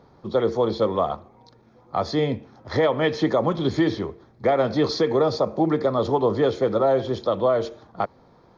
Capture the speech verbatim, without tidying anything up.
do telefone celular. Assim, realmente fica muito difícil garantir segurança pública nas rodovias federais e estaduais.